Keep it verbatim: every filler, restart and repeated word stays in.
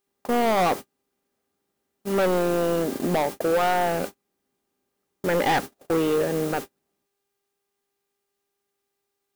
ก็มันบอกกูว่ามันแอบคุยกันแบบ